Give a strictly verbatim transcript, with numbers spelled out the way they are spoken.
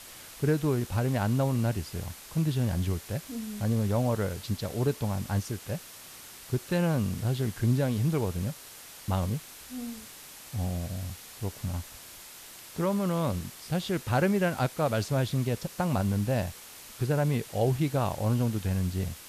그래도 발음이 안 나오는 날이 있어요. 컨디션이 안 좋을 때 음. 아니면 영어를 진짜 오랫동안 안 쓸 때 그때는 사실 굉장히 힘들거든요. 마음이. 음. 어 그렇구나. 그러면은 사실 발음이란 아까 말씀하신 게 딱 맞는데 그 사람이 어휘가 어느 정도 되는지